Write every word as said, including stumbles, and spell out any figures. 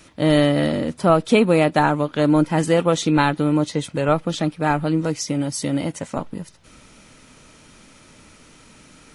تا کی باید در واقع منتظر باشیم مردم ما چشم به راه باشن که به هر حال این واکسیناسیون اتفاق بیفته؟